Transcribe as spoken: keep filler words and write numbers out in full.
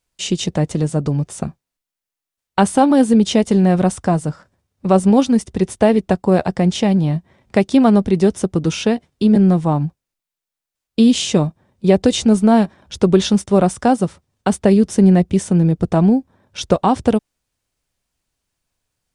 читателя задуматься. А самое замечательное в рассказах – возможность представить такое окончание, каким оно придется по душе именно вам. И еще, я точно знаю, что большинство рассказов остаются ненаписанными потому, что автор